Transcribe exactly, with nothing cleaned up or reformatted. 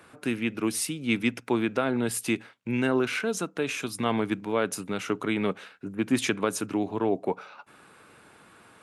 від Росії відповідальності не лише за те, що з нами відбувається з нашою країною з дві тисячі двадцять другого року,